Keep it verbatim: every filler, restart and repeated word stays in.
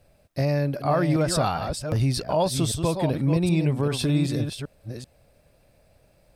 and R U S I. He's also spoken at many universities and